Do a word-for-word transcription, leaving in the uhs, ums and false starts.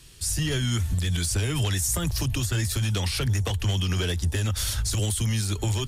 C A E des Deux-Sèvres. Les cinq photos sélectionnées dans chaque département de Nouvelle-Aquitaine seront soumises au vote